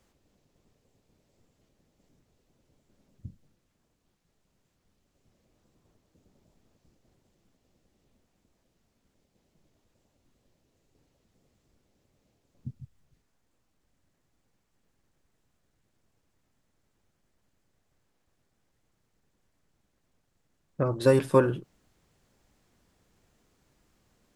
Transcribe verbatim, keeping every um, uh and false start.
طب زي الفل.